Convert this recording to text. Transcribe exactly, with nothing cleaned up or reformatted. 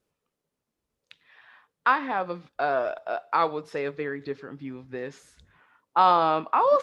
I have a, v- uh, uh, I would say a very different view of this. Um, I will